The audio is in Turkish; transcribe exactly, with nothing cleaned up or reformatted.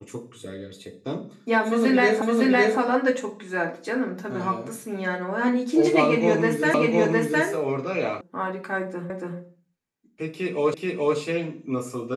Çok güzel gerçekten. Ya Sonra bir de müzeler sonra bir müzeler de falan da çok güzeldi canım. Tabii He. haklısın yani. O yani O ikinci ne Van geliyor Gogh desen Müzesi, Van geliyor Gogh Müzesi desen orada ya. harikaydı. Hadi. Peki o ki o şey nasıldı?